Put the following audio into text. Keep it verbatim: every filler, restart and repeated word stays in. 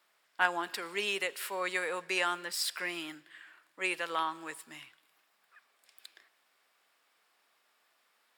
I want to read it for you. It will be on the screen. Read along with me.